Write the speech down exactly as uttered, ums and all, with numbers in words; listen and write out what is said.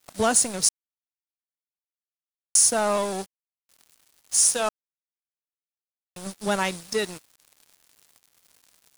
blessing of so so when I didn't.